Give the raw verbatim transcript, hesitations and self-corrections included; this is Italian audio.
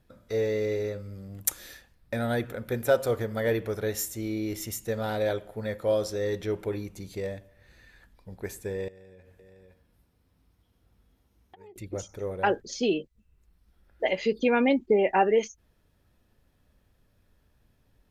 E, e non hai pensato che magari potresti sistemare alcune cose geopolitiche con queste ventiquattro ore? Al- sì, beh, effettivamente avresti